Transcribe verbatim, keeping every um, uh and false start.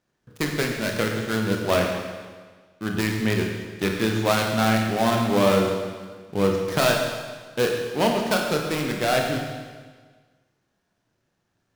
two things in that coach's room that like reduced me to stitches last night. One was was cut. It, one was cut to the theme. The guy who